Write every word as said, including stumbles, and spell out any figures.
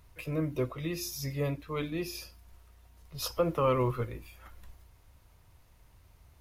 Akken amdakel-is zgant wallen-is leṣqent ɣer wefrif.